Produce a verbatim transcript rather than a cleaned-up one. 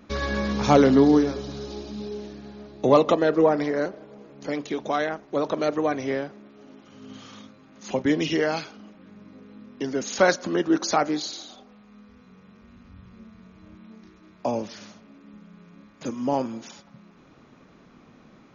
Hallelujah. Welcome everyone here. Thank you, choir. Welcome everyone here for being here in the first midweek service of the month